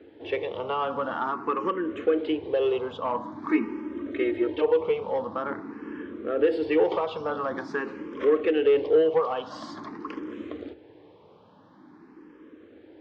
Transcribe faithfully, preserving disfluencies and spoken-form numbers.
Chicken, and now I'm going to uh, put one hundred twenty milliliters of cream. Okay, if you have double cream, all the better. Now this is the old-fashioned method, like I said, working it in over ice.